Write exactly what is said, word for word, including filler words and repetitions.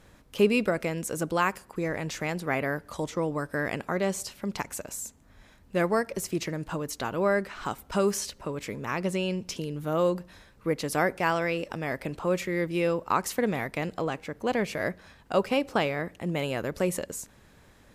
K B Brookins is a Black, queer, and trans writer, cultural worker, and artist from Texas. Their work is featured in Poets dot org, HuffPost, Poetry Magazine, Teen Vogue, Rich's Art Gallery, American Poetry Review, Oxford American, Electric Literature, OK Player, and many other places.